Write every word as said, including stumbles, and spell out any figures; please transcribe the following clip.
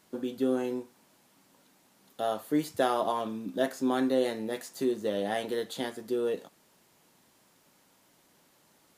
We'll be doing uh, freestyle on next Monday and next Tuesday. I didn't get a chance to do it